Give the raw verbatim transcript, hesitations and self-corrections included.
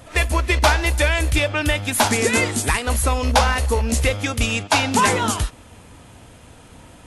They put it on the turntable, make you spin. Line up sound boy, come take you beating.